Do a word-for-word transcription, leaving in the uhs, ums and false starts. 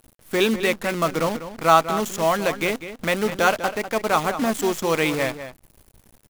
Film ਦੇਖਣ ਮਗਰੋਂ ਰਾਤ ਨੂੰ ਸੌਣ ਲੱਗੇ ਮੈਨੂੰ ਡਰ ਅਤੇ ਘਬਰਾਹਟ ਮਹਿਸੂਸ ਹੋ ਰਹੀ ਹੈ।